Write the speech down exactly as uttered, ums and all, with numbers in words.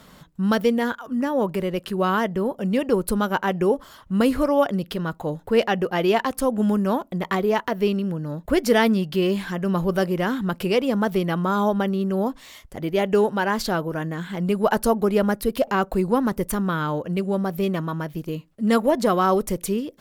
Mathina na wongerereki wa andũ nĩ ũndũ ũtũmaga andũ maihũrwo nĩ kĩmako. Kwĩ andũ arĩa atongu mũno na arĩa athĩni mũno. Kwĩ njĩra nyingĩ andũ mahũthagĩra makĩgeria mathĩna mao maninwo, ta rĩrĩa andũ maracagũrana nĩguo atongoria matuĩke a kũigua mateta mao nĩguo mathĩna mamathire. Naguo nja wa ũteti,